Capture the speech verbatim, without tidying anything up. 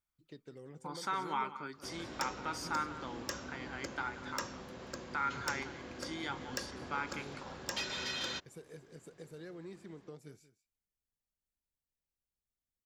學生話佢知百德山道係喺大潭，但係唔知有冇小巴經嗰度。Estaría buenísimo entonces.